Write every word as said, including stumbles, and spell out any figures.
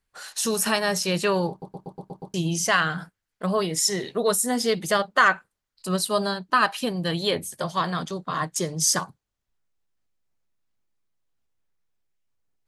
蔬菜那些就洗一下，然后也是，如果是那些比较大，怎么说呢，大片的叶子的话，那我就把它减少。